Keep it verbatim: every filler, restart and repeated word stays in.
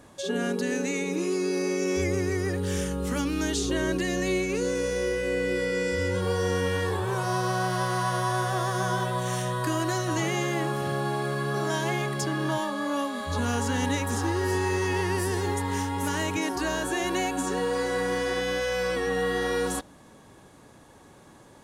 Chandelier, from the chandelier, gonna live like tomorrow doesn't exist, like it doesn't exist.